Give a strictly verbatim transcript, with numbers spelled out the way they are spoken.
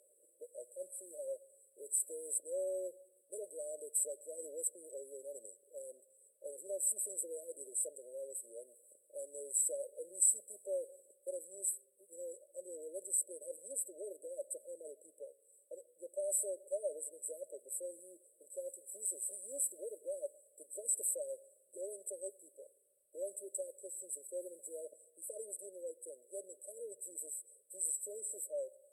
a country how it's, there's no middle ground. It's like you're either with me or you're an enemy. And, and if you don't see things the way I do, there's something wrong with you. And, and, there's, uh, and we see people that have used, you know, under a religious spirit, have used the word of God to harm other people. And the Apostle Paul was an example. Before he encountered Jesus, he used the word of God to justify going to hurt people, going to attack Christians and throw them in jail. He thought he was doing the right thing. He had an encounter with Jesus. Jesus changed his heart.